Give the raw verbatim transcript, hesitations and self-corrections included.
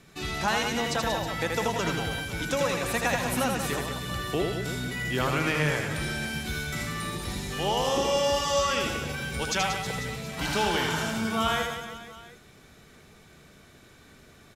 帰りのお茶もペットボトルも伊藤園が世界初なんですよ。お、やるね。おーい、お茶伊藤園うまい。